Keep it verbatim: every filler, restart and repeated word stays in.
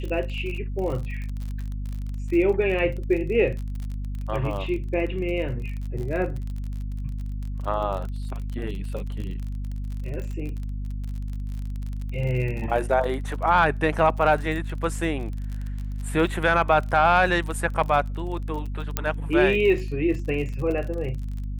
quantidade X de pontos. Se eu ganhar e tu perder, uhum. a gente perde menos, tá ligado? Ah, saquei, saquei. É assim. É... Mas aí, tipo, ah, tem aquela paradinha de tipo assim, se eu estiver na batalha e você acabar tudo, teu, teu boneco vem. Isso, isso, tem esse rolê também.